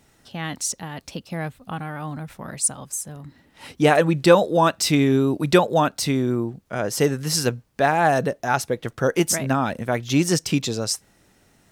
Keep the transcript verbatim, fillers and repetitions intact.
can't uh, take care of on our own or for ourselves. So, yeah, and we don't want to we don't want to uh, say that this is a bad aspect of prayer. It's right. not. In fact, Jesus teaches us